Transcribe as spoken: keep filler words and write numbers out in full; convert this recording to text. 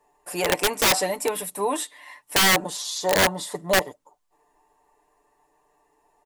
فيه لكن انت عشان انت ما شفتوش فمش مش في دماغك.